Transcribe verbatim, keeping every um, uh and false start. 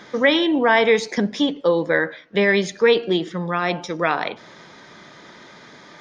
The terrain riders compete over varies greatly from ride to ride.